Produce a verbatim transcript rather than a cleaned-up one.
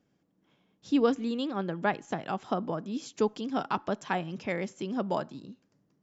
he was leaning on the right side of her body stroking her upper thigh and caressing her body